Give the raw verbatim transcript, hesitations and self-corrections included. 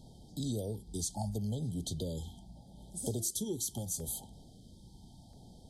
E O is on the menu today, but it's too expensive.